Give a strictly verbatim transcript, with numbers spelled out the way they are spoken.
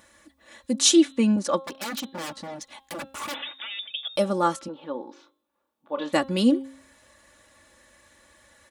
the chieflings of the ancient mountains and the pristine everlasting hills. What does that mean?